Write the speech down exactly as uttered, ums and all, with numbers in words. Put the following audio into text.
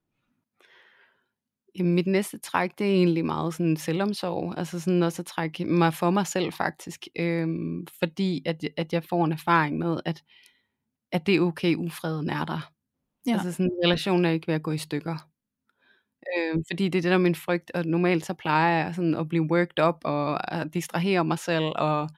Jamen, mit næste træk, det er egentlig meget sådan selvomsorg, altså sådan også at trække mig for mig selv faktisk, øhm, fordi at, at jeg får en erfaring med, at, at det er okay, ufreden er der. Ja. Altså sådan, relationen er ikke ved at gå i stykker. Øhm, fordi det er det, der er min frygt, og normalt så plejer jeg sådan at blive worked up, og at distrahere mig selv, og